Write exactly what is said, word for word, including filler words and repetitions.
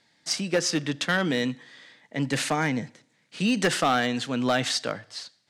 He gets to determine and define it. He defines when life starts.